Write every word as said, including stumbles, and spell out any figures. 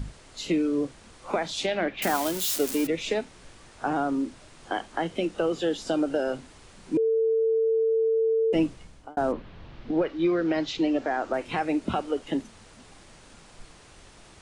to question or challenge the leadership. Um, I, I think those are some of the, I think uh, what you were mentioning about like having public